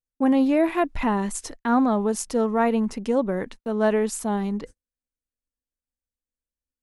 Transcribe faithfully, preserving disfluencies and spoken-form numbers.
When a year had passed, Alma was still writing to Gilbert the letters signed